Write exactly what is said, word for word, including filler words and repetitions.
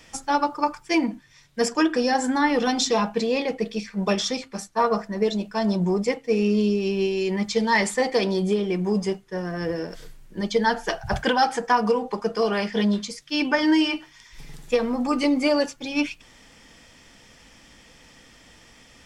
поставок вакцин. Насколько я знаю, раньше апреля таких больших поставок наверняка не будет. И начиная с этой недели будет э, начинаться, открываться та группа, которая хронические больные. Тем мы будем делать прививки.